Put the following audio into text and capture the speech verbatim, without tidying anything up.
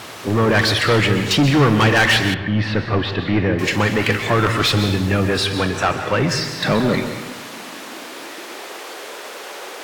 Remote access Trojan, TeamViewer might actually be supposed to be there, which might make it harder for someone to notice when it's out of place. Totally.